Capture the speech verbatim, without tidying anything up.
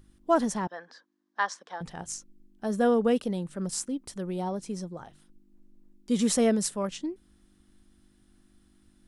"What has happened?" asked the Countess, as though awakening from a sleep to the realities of life. "Did you say a misfortune?"